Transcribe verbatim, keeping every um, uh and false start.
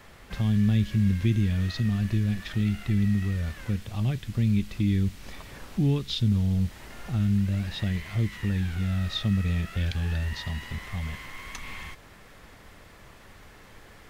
time making the videos than I do actually doing the work, but I like to bring it to you, warts and all, and uh, say hopefully uh, somebody out there will learn something from it.